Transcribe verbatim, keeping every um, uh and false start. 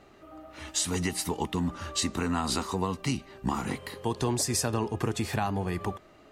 Svedectvo o tom si pre nás zachoval ty, Marek. Potom si sadol oproti chrámovej pokladni.